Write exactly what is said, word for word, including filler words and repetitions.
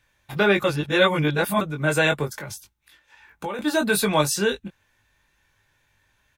Bienvenue à la fin de Mazaya Podcast. Pour l'épisode de ce mois-ci,